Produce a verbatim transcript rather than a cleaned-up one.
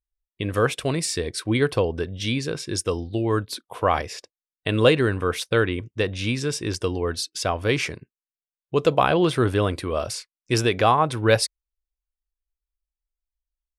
In verse twenty-six, we are told that Jesus is the Lord's Christ, and later in verse thirty, that Jesus is the Lord's salvation. What the Bible is revealing to us is that God's rescue